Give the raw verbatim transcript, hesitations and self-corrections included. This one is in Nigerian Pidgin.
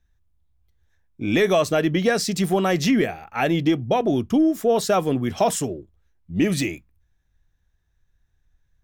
Lagos na the biggest city for Nigeria and e dey bubble two four seven with hustle, music,